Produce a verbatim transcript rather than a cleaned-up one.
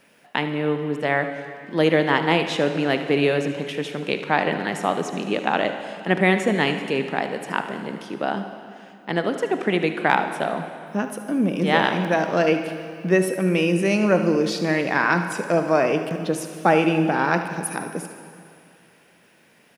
I knew who was there. Later in that night, showed me like videos and pictures from Gay Pride, and then I saw this media about it. And apparently it's the ninth Gay Pride that's happened in Cuba. And it looked like a pretty big crowd, so. That's amazing. Yeah. That like this amazing revolutionary act of like just fighting back has had this